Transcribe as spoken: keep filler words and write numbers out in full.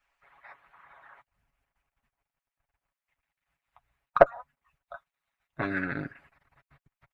かうん。